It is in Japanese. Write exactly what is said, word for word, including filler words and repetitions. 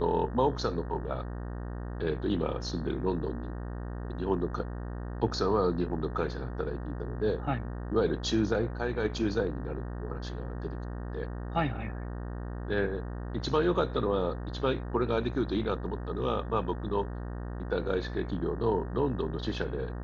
のまあ、奥さんの方が、えー、と今住んでるロンドンに日本のか奥さんは日本の会社で働いていたので、はい、いわゆる駐在海外駐在員になるっていう話が出てきていて、はいはいはい、で一番良かったのは一番これができるといいなと思ったのは、まあ、僕のいた外資系企業のロンドンの支社で